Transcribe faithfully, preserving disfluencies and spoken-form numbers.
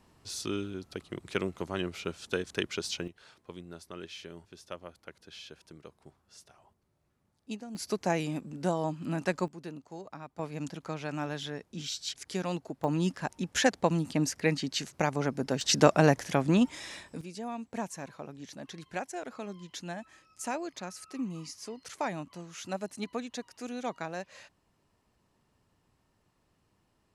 Z takim ukierunkowaniem, że w tej, w tej przestrzeni powinna znaleźć się wystawa. Tak też się w tym roku stało. Idąc tutaj do tego budynku, a powiem tylko, że należy iść w kierunku pomnika i przed pomnikiem skręcić w prawo, żeby dojść do elektrowni, widziałam prace archeologiczne, czyli prace archeologiczne cały czas w tym miejscu trwają. To już nawet nie policzę, który rok, ale